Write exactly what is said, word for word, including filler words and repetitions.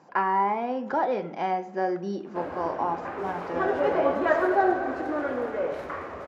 I got in as the lead vocal of one of the bands.